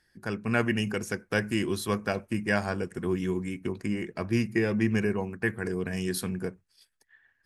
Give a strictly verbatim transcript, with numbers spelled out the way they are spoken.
कल्पना भी नहीं कर सकता कि उस वक्त आपकी क्या हालत हुई होगी, क्योंकि अभी के अभी मेरे रोंगटे खड़े हो रहे हैं ये सुनकर।